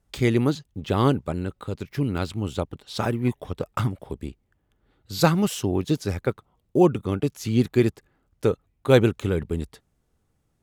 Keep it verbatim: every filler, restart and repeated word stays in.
کھیلِ منٛز جان بننہٕ خٲطرٕ چُھ نظم و ضبط ساروٕے کھۄتہٕ اہم خوٗبی۔ زانٛہہ مہٕ سوچ زِ ژٕ ہیٚککھ اوٚڑ گٲنٹہٕ ژیرۍ کٔرتھ تہٕ قٲبل کھلٲڑۍ بٔنتھ۔